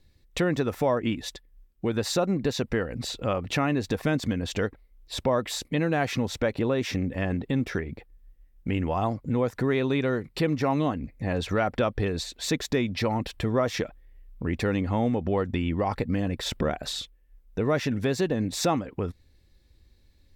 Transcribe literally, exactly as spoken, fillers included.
Turn to the Far East, where the sudden disappearance of China's defense minister sparks international speculation and intrigue. Meanwhile, North Korea leader Kim Jong-un has wrapped up his six-day jaunt to Russia, returning home aboard the Rocket Man Express. The Russian visit and summit with